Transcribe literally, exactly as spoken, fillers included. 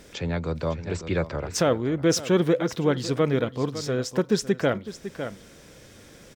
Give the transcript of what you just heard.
go do respiratora. Cały, bez przerwy aktualizowany raport ze statystykami.